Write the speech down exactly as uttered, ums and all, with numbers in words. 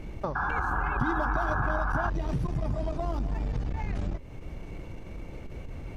في مقطع كانت فادي على السفرة في رمضان.